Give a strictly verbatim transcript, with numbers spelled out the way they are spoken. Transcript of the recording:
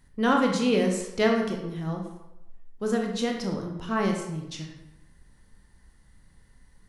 Navigius, delicate in health, was of a gentle and pious nature.